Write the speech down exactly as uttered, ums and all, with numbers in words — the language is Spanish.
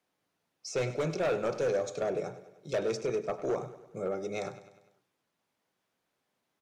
Se encuentra al norte de Australia y al este de Papúa Nueva Guinea.